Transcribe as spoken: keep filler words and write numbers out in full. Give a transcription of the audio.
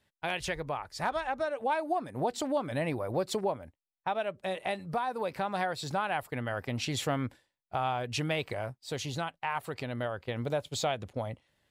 I got to check a box. How about, how about it? Why a woman? What's a woman anyway? What's a woman? How about a, and by the way, Kamala Harris is not African-American. She's from uh, Jamaica, so she's not African-American, but that's beside the point.